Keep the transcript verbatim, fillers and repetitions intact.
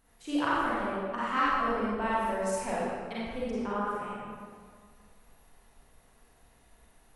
She offered him a half-open butler coat and pinned it on for him.